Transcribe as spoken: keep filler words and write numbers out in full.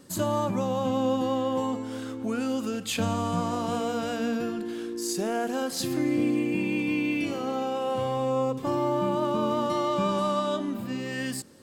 Sorrow, will the child set us free?